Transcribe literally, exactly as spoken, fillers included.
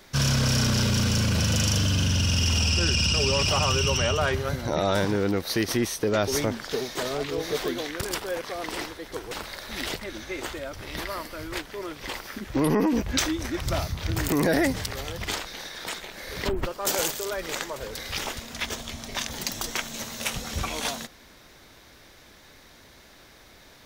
Nog jag tar han vill ha med längre. Ja, nu är nog precis sist i västen. Helvete, det är varmt här i rotorna. Det är inget vatten. Nej. Jag trodde att han höll så länge som han höll.